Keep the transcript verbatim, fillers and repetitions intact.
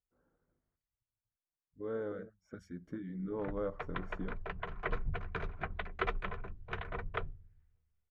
Ouais, ouais, ça c'était une horreur, ça aussi, hein.